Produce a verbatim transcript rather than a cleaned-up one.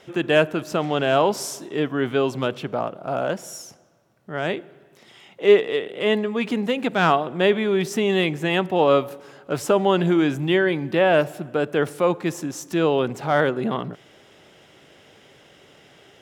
the death of someone else, it reveals much about us, right? It, and we can think about, maybe we've seen an example of, of someone who is nearing death, but their focus is still entirely on